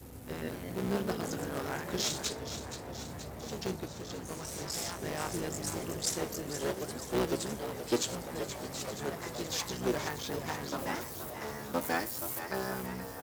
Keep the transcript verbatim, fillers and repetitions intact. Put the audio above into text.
Eee, bunları da hazırlıyorlar kış için. Çünkü kışın domates veya yazın sebzeleri olabilecek hiç mutlu etmiyor. Yetiştiriliyor her şey her zaman. Fakat eee